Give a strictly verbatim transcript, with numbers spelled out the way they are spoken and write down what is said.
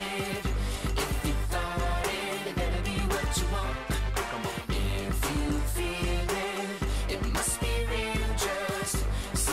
If you got it, it better be what you want. If you feel it, it must be real. Just